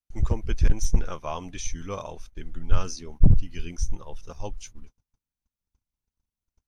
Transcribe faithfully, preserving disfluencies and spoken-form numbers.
Kompetenzen erwarben die Schüler auf dem Gymnasium, die geringsten auf der Hauptschule.